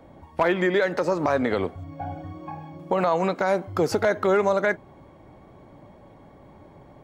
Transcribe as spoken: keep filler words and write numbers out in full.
File दिली आणि तसाच बाहेर निघालो. पण आऊन काय कसं काय कळलं मला काय